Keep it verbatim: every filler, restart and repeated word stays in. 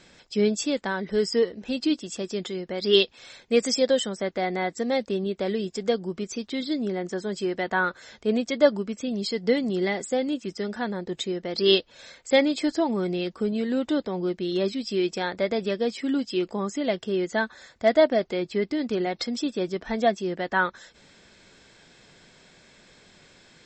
Junqi dan Lusu Meiju ji Chajin Zhu Bari. Nezi Xedo Shongsa Dana Zima Deni Dalu Ijida Gubi Ci Juju Nilan Zazong Ji Badang, Deni Jida Gubi Ci Nishi Do Nila Sani Ji Zun Kanan Du Chi Bari. Sani Chu Cong Ni Kunyu Lu Zhu Dong Gubi Yaju Ji Jiang, Dada Jaga Chu Lu Ji Gongsi La Ke Yu Zang, Dada Bada Ju Dun De La Chimxi Jia Ji Panja Ji Badang.